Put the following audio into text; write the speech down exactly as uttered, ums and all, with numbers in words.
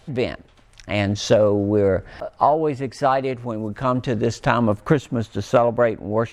event. And so we're always excited when we come to this time of Christmas to celebrate and worship